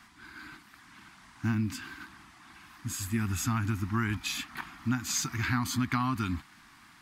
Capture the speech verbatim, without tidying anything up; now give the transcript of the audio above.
And this is the other side of the bridge, and that's a house and a garden.